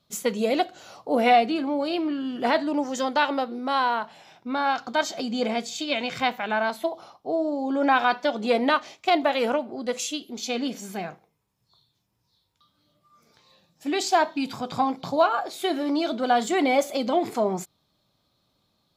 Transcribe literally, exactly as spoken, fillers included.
ديالك. وهذه المهم هذا لو نوفو جوندارم ما ما قدرش يدير هذا الشيء، يعني خاف على راسو. ولو ناغاتور ديالنا كان باغي يهرب وداكشي مشى ليه في الزيرو. في لو شابيتر ثلاثة وثلاثين souvenir de la jeunesse et d'enfance.